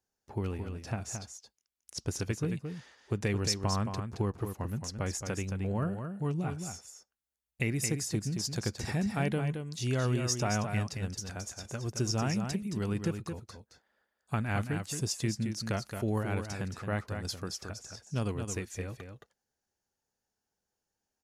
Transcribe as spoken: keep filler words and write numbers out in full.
poorly, poorly on the test. test. Specifically, Specifically, would they, would respond, they respond to poor, poor performance, performance by studying, by studying more or less? Or less? eighty-six students took a ten-item G R E-style antonyms test that was designed to be really difficult. On average, the students got four out of ten correct on this first test. In other words, they failed.